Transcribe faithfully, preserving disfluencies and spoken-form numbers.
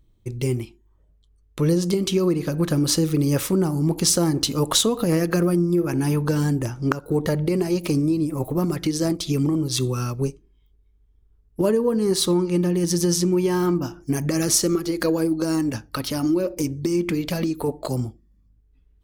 eddene. Pulezidenti Yoweri Kaguta Museveni yafuna omukisa nti okusooka yayagalwa nnyo Bannayuganda nga kw'otadde naye kennyini okubamatiza nti ye mununuzi waabwe. Waliwo n'ensonga endala ezize zimuyamba naddala ssemateeka wa Uganda kati amuwe ebbeeto eritaliiko kkomo.